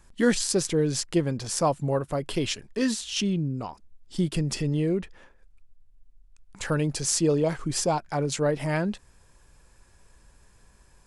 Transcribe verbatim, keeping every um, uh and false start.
Your sister is given to self-mortification, is she not?" he continued, turning to Celia, who sat at his right hand.